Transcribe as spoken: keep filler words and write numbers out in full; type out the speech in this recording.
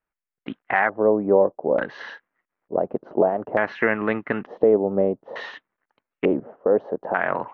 the Avro York was. Like its Lancaster and Lincoln stablemates, a versatile